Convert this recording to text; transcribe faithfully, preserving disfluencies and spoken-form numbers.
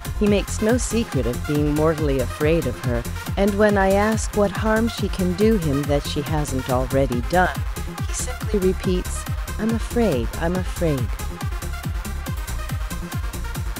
He makes no secret of being mortally afraid of her, and when I ask what harm she can do him that she hasn't already done, he simply repeats, "I'm afraid, I'm afraid."